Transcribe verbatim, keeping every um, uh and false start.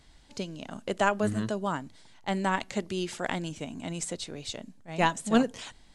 rejecting you. It, that wasn't mm-hmm. the one. And that could be for anything, any situation, right? Yeah. So. One,